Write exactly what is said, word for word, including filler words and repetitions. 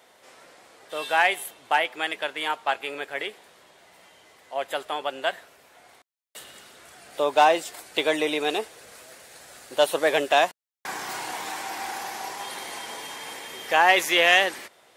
तो guys bike मैंने कर दी यहाँ पार्किंग में खड़ी और चलता हूँ अंदर। तो गाइस टिकट ले ली मैंने, दस रुपये घंटा है। गाइस ये है